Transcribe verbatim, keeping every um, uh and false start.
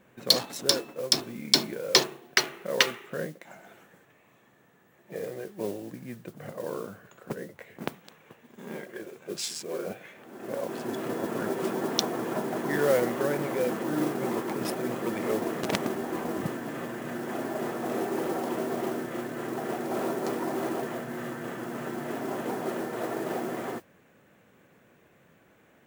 offset of the uh, power crank, and it will lead the power crank. Okay, this uh, valve system operates. Here I am grinding a groove in the piston for the opening.